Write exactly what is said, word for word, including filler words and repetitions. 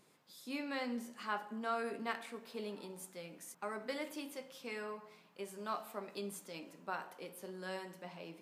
Humans have no natural killing instincts. Our ability to kill is not from instinct, but it's a learned behavior.